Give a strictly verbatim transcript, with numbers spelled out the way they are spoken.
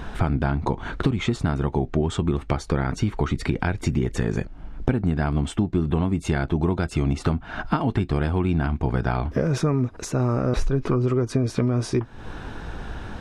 Fandanko, ktorý šestnásť rokov pôsobil v pastorácii v košickej arcidiecéze. Prednedávnom vstúpil do noviciátu k rogacionistom a o tejto reholi nám povedal. Ja som sa stretol s rogacionistami asi